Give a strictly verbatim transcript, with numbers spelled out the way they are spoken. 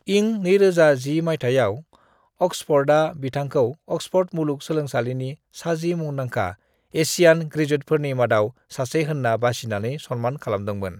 इं नैरोजा जि माइथायाव, अक्सफर्डआ बिथांखौ अक्सफर्ड मुलुग सोलोंसालिनि सा जि मुंदांखा एशियान ग्रेजुवेटफोरनि मादाव सासे होन्ना बासिनानै सनमान खालामदोंमोन।